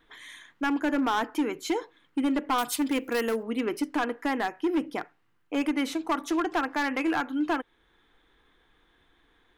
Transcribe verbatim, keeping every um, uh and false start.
നമുക്കത് മാറ്റി വെച്ച് ഇതിന്റെ പാർച്ച്മെന്റ് പേപ്പറെല്ലാം ഊരി വെച്ച് തണുക്കാനാക്കി വെക്കാം. ഏകദേശം കുറച്ചും കൂടി തണുക്കാനുണ്ടെങ്കിൽ അതൊന്നും തണു